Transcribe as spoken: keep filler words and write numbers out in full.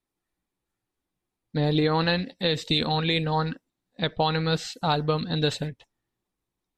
"Me Leonin" is the only non-eponymous album in the set.